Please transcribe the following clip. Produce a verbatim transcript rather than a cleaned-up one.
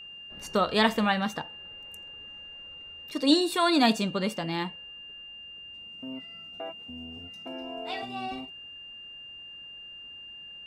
ちょっとやらせてもらいました。ちょっと印象にないチンポでしたね。はい、おいでー。